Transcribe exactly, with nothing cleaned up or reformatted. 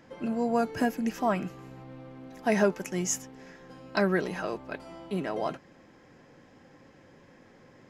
It will work perfectly fine. I hope, at least. I really hope, but you know what.